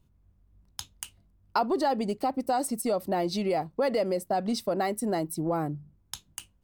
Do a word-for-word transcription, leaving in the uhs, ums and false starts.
Abuja be di capital city of Nigeria wey dem establish for nineteen ninety-one.